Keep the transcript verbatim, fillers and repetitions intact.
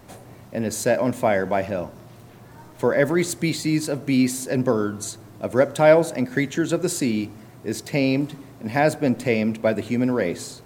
and is set on fire by hell. For every species of beasts and birds, of reptiles and creatures of the sea, is tamed and has been tamed by the human race,